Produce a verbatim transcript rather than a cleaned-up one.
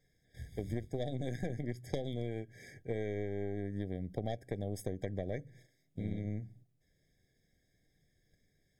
wirtualny, wirtualny nie wiem, pomadkę na usta i tak dalej.